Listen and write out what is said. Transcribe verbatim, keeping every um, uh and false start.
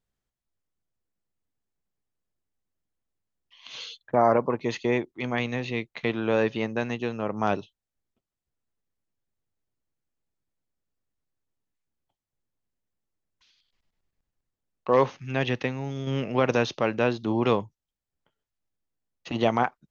Claro, porque es que imagínense que lo defiendan ellos normal. Uf, no, yo tengo un guardaespaldas duro. Se llama